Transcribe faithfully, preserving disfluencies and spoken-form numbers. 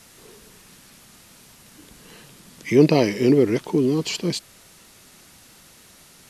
I on daai een weer ruk cool not steeds